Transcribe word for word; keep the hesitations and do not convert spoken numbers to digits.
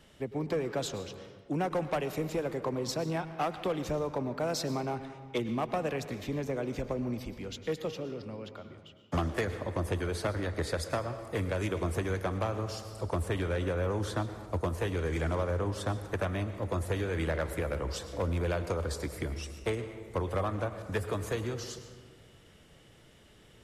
Repunte de casos. Una comparecencia en la que Comesaña ha actualizado como cada semana el mapa de restricciones de Galicia por municipios. Estos son los nuevos cambios. Manter o Concello de Sarria, que xa estaba, engadir o Concello de Cambados, o Concello da Illa de Arousa, o Concello de Vilanova de Arousa e tamén o Concello de Vilagarcía de Arousa, o nivel alto de restriccións. E, por outra banda, dez concellos